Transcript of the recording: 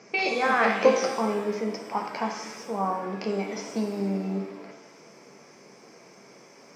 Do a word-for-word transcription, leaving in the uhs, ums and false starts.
Yeah, I book or listen to podcasts while looking at the sea